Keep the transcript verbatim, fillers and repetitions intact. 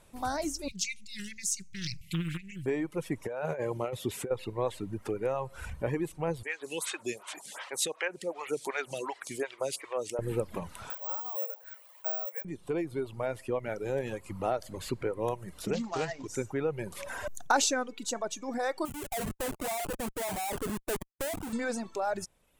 mais vendido da M S P. Veio para ficar, é o maior sucesso nosso editorial, é a revista que mais vende no Ocidente. A gente só perde para alguns japoneses malucos que vendem mais que nós lá no Japão. Vende três vezes mais que Homem-Aranha, que Batman, Super-Homem, tranquilo, tranquilamente. Achando que tinha batido o recorde, aí tentou a marca de seiscentos mil exemplares